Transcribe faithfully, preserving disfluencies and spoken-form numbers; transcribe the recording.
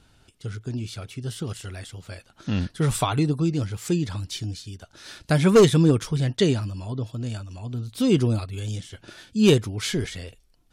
就是根据小区的设施来收费的。嗯，就是法律的规定是非常清晰的。但是为什么又出现这样的矛盾或那样的矛盾？最重要的原因是业主是谁？